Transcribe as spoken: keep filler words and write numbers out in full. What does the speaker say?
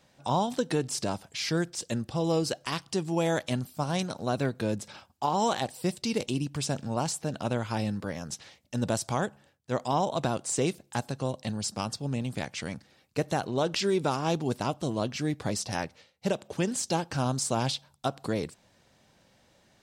All the good stuff, shirts and polos, activewear, and fine leather goods, all at fifty to eighty percent less than other high-end brands. And the best part? They're all about safe, ethical, and responsible manufacturing. Get that luxury vibe without the luxury price tag. Hit up quince.com slash upgrade.